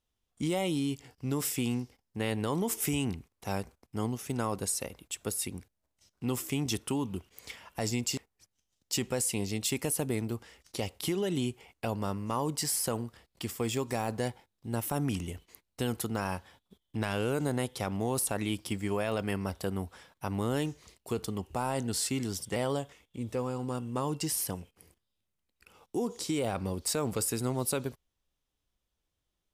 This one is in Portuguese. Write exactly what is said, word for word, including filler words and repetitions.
E aí, no fim, né? Não no fim, tá? Não no final da série. Tipo assim, no fim de tudo, a gente... Tipo assim, a gente fica sabendo que aquilo ali é uma maldição que foi jogada na família. Tanto na, na Ana, né, que é a moça ali que viu ela mesmo matando a mãe, quanto no pai, nos filhos dela. Então é uma maldição. O que é a maldição? Vocês não vão saber.